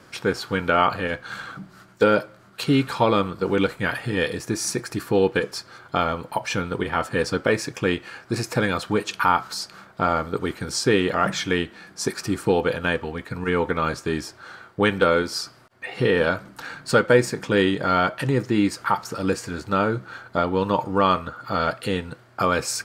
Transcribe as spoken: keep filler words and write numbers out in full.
this window out here. The key column that we're looking at here is this sixty-four bit um, option that we have here. So basically this is telling us which apps um, that we can see are actually sixty-four bit enabled. We can reorganize these windows here. So basically uh, any of these apps that are listed as no uh, will not run uh, in O S